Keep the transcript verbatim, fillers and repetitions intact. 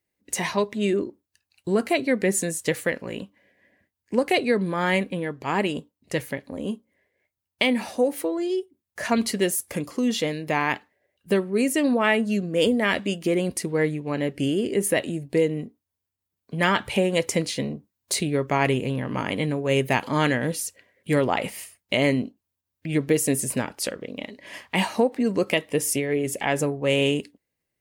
to help you look at your business differently, look at your mind and your body differently, and hopefully come to this conclusion that the reason why you may not be getting to where you want to be is that you've been not paying attention to your body and your mind in a way that honors your life, and your business is not serving it. I hope you look at this series as a way